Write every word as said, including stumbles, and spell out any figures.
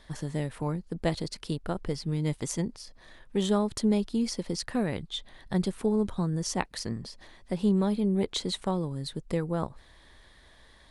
Arthur, therefore, the better to keep up his munificence, resolved to make use of his courage, and to fall upon the Saxons, that he might enrich his followers with their wealth.